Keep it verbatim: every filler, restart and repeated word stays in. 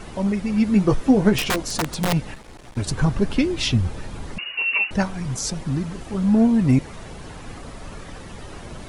Only the evening before, Schultz said to me, "There's a complication." Died suddenly before morning.